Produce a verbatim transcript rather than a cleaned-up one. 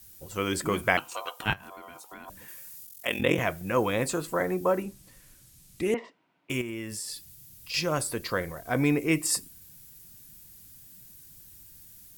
So this goes back, and they have no answers for anybody. This is just a train wreck. I mean, it's